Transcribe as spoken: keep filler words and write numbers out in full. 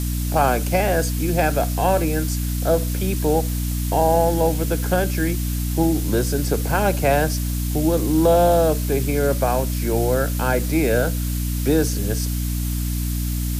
podcast, you have an audience of people all over the country who listen to podcasts who would love to hear about your idea, business,